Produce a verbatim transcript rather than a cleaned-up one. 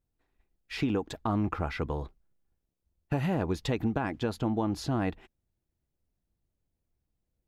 She looked uncrushable. Her hair was taken back just on one side,